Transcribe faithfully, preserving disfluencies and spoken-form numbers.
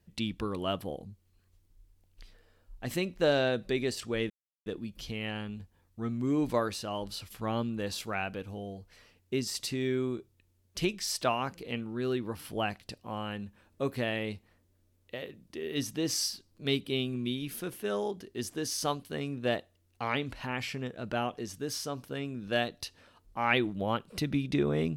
deeper level. I think the biggest way that we can remove ourselves from this rabbit hole is to take stock and really reflect on, okay, is this making me fulfilled? Is this something that I'm passionate about? Is this something that I want to be doing?